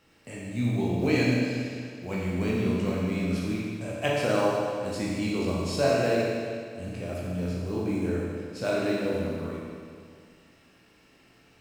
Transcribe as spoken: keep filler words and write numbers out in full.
and you will win. When you win, you'll join me this week at X L and see the Eagles on Saturday, and Catherine Jessup will be there Saturday, November eighth.